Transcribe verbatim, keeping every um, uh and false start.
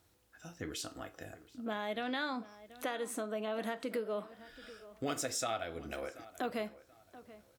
I thought they were something like that. I don't know. That is something I would have to Google. Once I saw it, I would know it. Okay. Okay.